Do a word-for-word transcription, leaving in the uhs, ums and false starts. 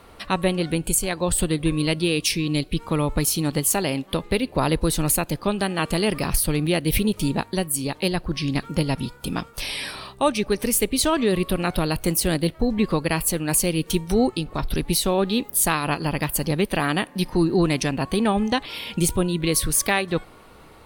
Avvenne il ventisei agosto del duemiladieci nel piccolo paesino del Salento, per il quale poi sono state condannate all'ergastolo in via definitiva la zia e la cugina della vittima. Oggi quel triste episodio è ritornato all'attenzione del pubblico grazie ad una serie tivù in quattro episodi, Sara, la ragazza di Avetrana, di cui una è già andata in onda, disponibile su Sky